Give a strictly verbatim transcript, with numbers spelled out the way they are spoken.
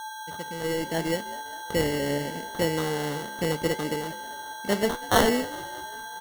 esta prioritaria que, que, no, que no quiere continuar. Entonces hay